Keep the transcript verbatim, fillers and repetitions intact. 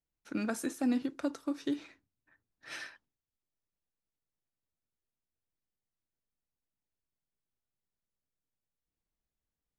Und was ist eine Hypertrophie?